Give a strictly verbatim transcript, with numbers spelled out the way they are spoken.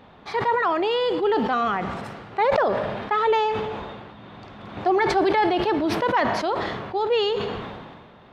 সাথে আমার অনেকগুলো দাঁড়, তাই তো? তাহলে তোমরা ছবিটা দেখে বুঝতে পারছো কবি